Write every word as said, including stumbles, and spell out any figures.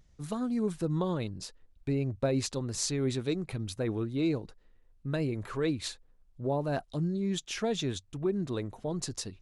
Value of the mines, being based on the series of incomes they will yield, may increase, while their unused treasures dwindle in quantity.